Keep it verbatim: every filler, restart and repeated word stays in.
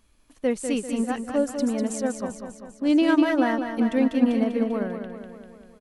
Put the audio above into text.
Their seats and got close to me in a circle, leaning on my lap and drinking in every word.